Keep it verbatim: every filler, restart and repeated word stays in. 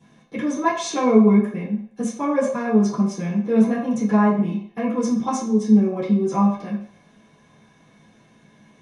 It was much slower work then. As far as I was concerned, there was nothing to guide me, and it was impossible to know what he was after.